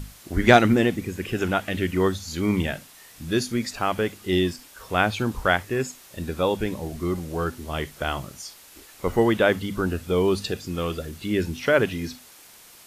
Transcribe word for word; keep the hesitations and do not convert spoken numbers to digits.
We've got a minute because the kids have not entered your Zoom yet. This week's topic is classroom practice and developing a good work-life balance. Before we dive deeper into those tips and those ideas and strategies,